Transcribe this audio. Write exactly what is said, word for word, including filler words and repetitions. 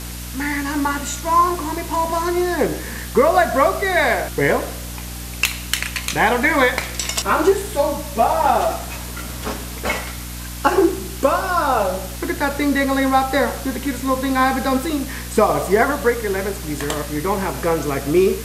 Man, I'm mad strong. Call me Paul Bunyan. Girl, I broke it. Well, that'll do it. I'm just so buff. I'm buff. Look at that thing dangling right there. You're the cutest little thing I ever done seen. So if you ever break your lemon squeezer, or if you don't have guns like me,